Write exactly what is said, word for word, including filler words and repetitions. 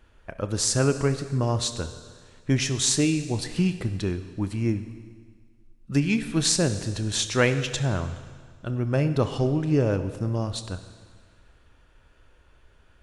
of a celebrated master who shall see what he can do with you. The youth was sent into a strange town and remained a whole year with the master.